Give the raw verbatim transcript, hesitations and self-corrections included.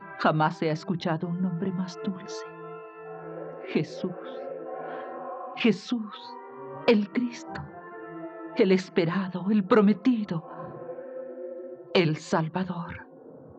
Jamás se ha escuchado un nombre más dulce. Jesús, Jesús, el Cristo, el esperado, el prometido, el Salvador.